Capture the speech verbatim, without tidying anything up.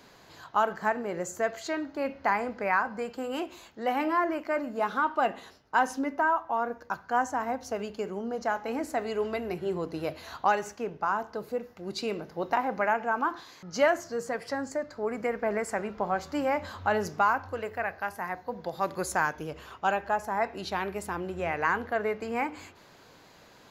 और घर में रिसेप्शन के टाइम पे आप देखेंगे लहंगा लेकर यहाँ पर अस्मिता और अक्का साहब सभी के रूम में जाते हैं, सभी रूम में नहीं होती है और इसके बाद तो फिर पूछिए मत, होता है बड़ा ड्रामा। जस्ट रिसेप्शन से थोड़ी देर पहले सभी पहुंचती है और इस बात को लेकर अक्का साहब को बहुत गुस्सा आती है और अक्का साहब ईशान के सामने ये ऐलान कर देती हैं